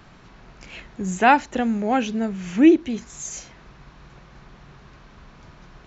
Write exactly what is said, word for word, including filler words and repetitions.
завтра можно выпить